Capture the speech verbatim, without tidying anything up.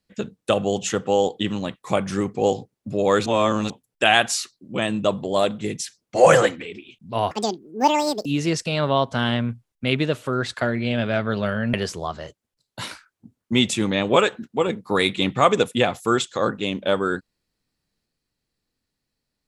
the double, triple, even like quadruple wars. That's when the blood gets boiling, baby. Oh, I did literally the easiest game of all time. Maybe the first card game I've ever learned. I just love it. Me too, man. What a what a great game. Probably the yeah first card game ever.